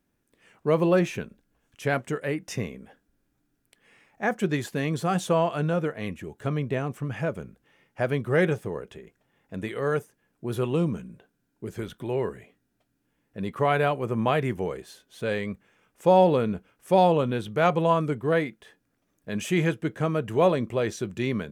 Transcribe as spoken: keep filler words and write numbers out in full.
Revelation chapter eighteen. After these things I saw another angel coming down from heaven, having great authority, and the earth was illumined with his glory. And he cried out with a mighty voice, saying, Fallen, fallen is Babylon the Great, and she has become a dwelling place of demons,